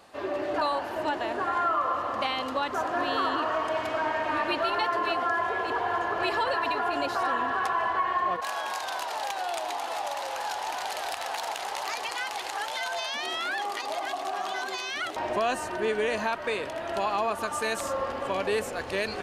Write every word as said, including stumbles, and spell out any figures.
go further than what we we think that we we hope that we do finish soon. First, we very happy for our success for this again.